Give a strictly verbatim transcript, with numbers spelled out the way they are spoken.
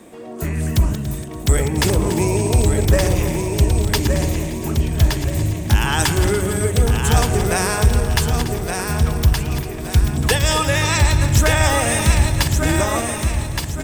Bring him in back. I heard him talking about, talking about down at the track.